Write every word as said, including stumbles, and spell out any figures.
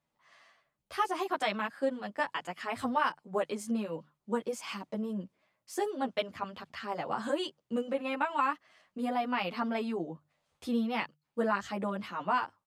ถ้าจะให้เข้าใจมากขึ้นมันก็อาจจะคล้ายคำว่า what is new what is happening ซึ่งมันเป็นคำทักทายแหละว่าเฮ้ยมึงเป็นไงบ้างวะมีอะไรใหม่ทำอะไรอยู่ทีนี้เนี่ยเวลาใครโดนถามว่า